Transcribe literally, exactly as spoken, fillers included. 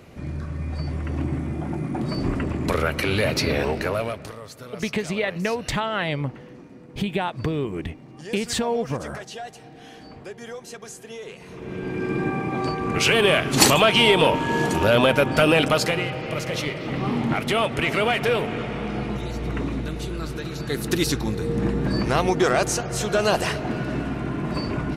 Because he had no time, he got booed. It's over. Женя, помоги ему! Нам этот тоннель поскорее проскочи. Артем, прикрывай тыл! Домчим нас до Рижской в три секунды. Нам убираться? Сюда надо.